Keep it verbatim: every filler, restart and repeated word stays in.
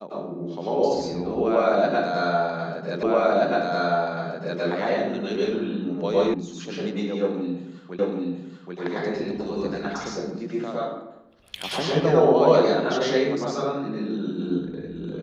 أو خلاص اللي هو لأ ده اللي هو لأ ده ده الحياة من غير الموبايل والسوشيال ميديا وال وال والحاجات اللي بتاخد مننا أحسن كتير. فعشان كده والله يعني أنا شايف مثلًا إن ال